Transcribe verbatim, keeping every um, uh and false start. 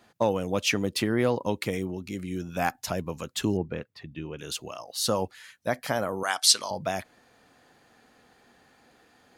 Oh, and what's your material? Okay, we'll give you that type of a tool bit to do it as well. So that kind of wraps it all back.